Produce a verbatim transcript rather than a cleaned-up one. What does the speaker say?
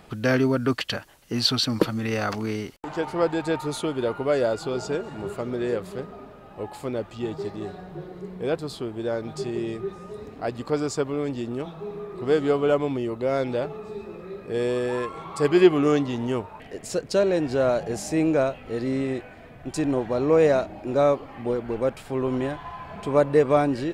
ku ddaali wa dokita ezisoose mu famire yaabwe. Kye tubadde tetusuubira kuba yasoose mu famire yaffe okufuna P H D era tusuubira nti agikozese bulungi nnyo kuba ebyobulamu mu Uganda eh, tebiri bulungi nnyo. Challenge esinga eri nti no baloya nga bwe batufulumya tubadde bangi